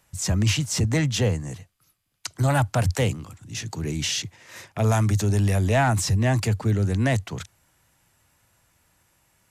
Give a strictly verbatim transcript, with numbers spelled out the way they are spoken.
amicizie del genere non appartengono, dice Kureishi, all'ambito delle alleanze, neanche a quello del network.